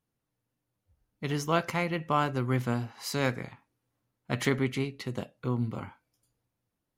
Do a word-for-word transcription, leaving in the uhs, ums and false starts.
It is located by the river Surge, a tributary to the Humber.